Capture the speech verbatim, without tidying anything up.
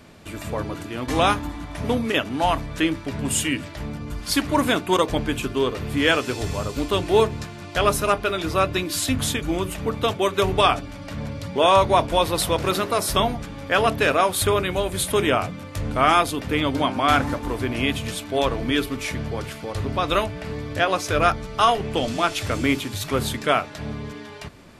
de forma triangular no menor tempo possível. Se porventura a competidora vier a derrubar algum tambor, ela será penalizada em cinco segundos por tambor derrubado. Logo após a sua apresentação, ela terá o seu animal vistoriado. Caso tenha alguma marca proveniente de espora ou mesmo de chicote fora do padrão, ela será automaticamente desclassificada.